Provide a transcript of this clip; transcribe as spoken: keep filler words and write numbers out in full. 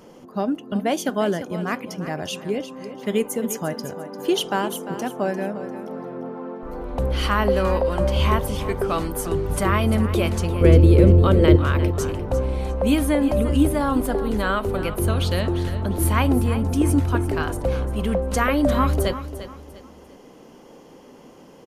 kommt und welche Rolle ihr Marketing dabei spielt, verrät sie uns heute. Viel Spaß mit der Folge! Hallo und herzlich willkommen zu deinem Getting Ready im Online-Marketing. Wir sind Luisa und Sabrina von Get Social und zeigen dir in diesem Podcast, wie du dein Hochzeit